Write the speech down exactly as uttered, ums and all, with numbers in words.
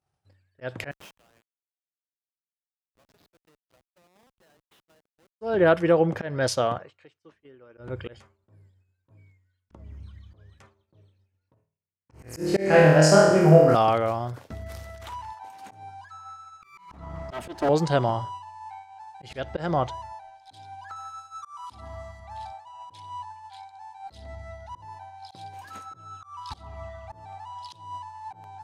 Er hat keinen Stein. Was ist mit dem Doktor, der einschneiden soll? Der hat wiederum kein Messer. Ich krieg zu viel, Leute, wirklich. Jetzt sind hier keine Messer in dem Home-Lager. Dafür tausend Hämmer. Ich werde behämmert.